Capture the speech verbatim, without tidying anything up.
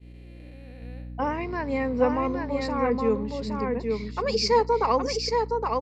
Aynen, yani, zamanımı boşa harcıyormuşum gibi ama iş hayatına da alıştık.